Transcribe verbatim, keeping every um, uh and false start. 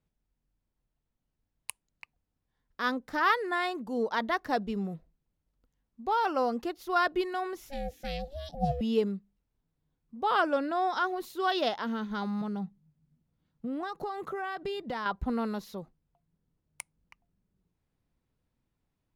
Ankaa nnan gu adaka bi mu. Bɔɔlo nketewa binom sensɛn ho wɔ wiem. Bɔɔlo no ahosuo yɛ ahahammono. Nwa konkora bi da pono no so.